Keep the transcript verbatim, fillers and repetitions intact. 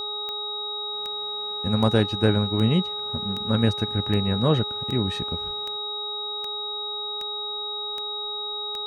И намотайте дайвинговую нить на место крепления ножек и усиков.